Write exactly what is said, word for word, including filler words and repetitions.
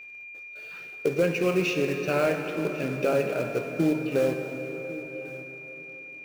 Eventually she retired too and died at the Poor Clare.